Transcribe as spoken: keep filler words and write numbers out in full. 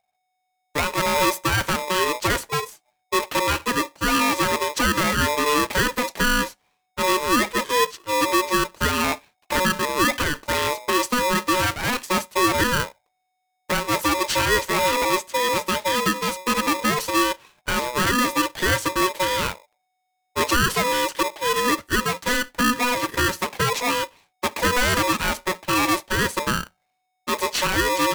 Challenging